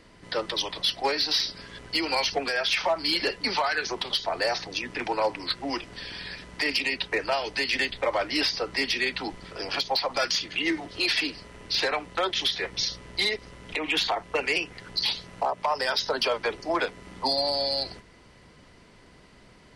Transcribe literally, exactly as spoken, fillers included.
tantas outras coisas, e o nosso Congresso de Família e várias outras palestras de Tribunal do Júri, de direito penal, de direito trabalhista, de direito eh, responsabilidade civil, enfim, serão tantos os temas. E eu destaco também a palestra de abertura do